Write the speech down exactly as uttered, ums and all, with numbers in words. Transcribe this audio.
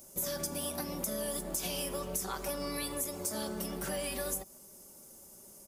Tucked me under the table, talking rings and talking cradles.